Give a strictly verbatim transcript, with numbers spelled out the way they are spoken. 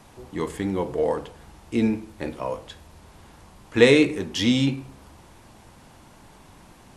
your fingerboard in and out. Play a G